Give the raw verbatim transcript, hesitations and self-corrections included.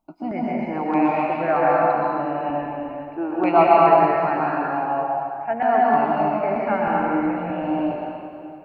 自己其实我也受不了，就是就是味道特别喜欢的，它那个可能偏向于就是